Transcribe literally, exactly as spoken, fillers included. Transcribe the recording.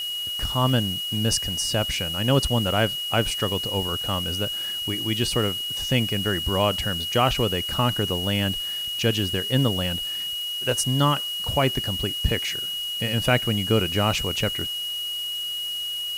a common misconception, I know it's one that I've I've struggled to overcome, is that we, we just sort of think in very broad terms. Joshua, they conquer the land. Judges, they're in the land. That's not quite the complete picture. In fact, when you go to Joshua chapter